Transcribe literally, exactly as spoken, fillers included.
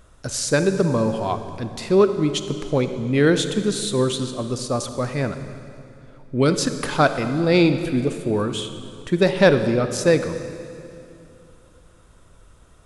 ascended the Mohawk until it reached the point nearest to the sources of the Susquehanna, whence it cut a lane through the forest to the head of the Otsego.